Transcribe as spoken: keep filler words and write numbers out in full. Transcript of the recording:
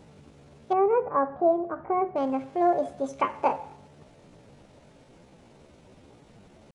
Illness or pain occurs when the flow is disrupted.